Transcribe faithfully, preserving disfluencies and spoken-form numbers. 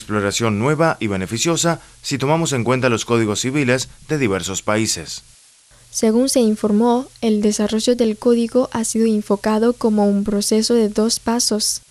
exploración nueva y beneficiosa si tomamos en cuenta los códigos civiles de diversos países. Según se informó, el desarrollo del código ha sido enfocado como un proceso de dos pasos.